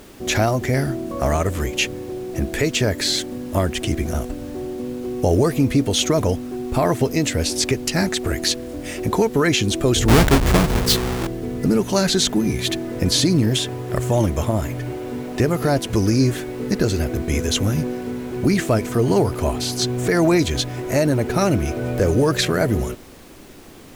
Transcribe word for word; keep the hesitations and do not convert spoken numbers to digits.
Childcare are out of reach, and paychecks aren't keeping up. While working people struggle, powerful interests get tax breaks, and corporations post record profits. The middle class is squeezed, and seniors are falling behind. Democrats believe it doesn't have to be this way. We fight for lower costs, fair wages, and an economy that works for everyone.